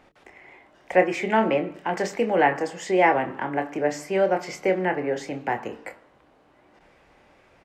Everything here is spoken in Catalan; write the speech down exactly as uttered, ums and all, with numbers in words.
Tradicionalment, els estimulants s'associaven amb l'activació del sistema nerviós simpàtic.